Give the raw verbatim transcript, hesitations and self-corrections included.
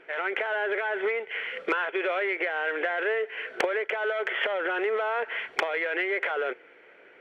اعلان کرد از قزوین محدوده‌های گرمدره، پل کلاک، سازانی و پایانه کلان.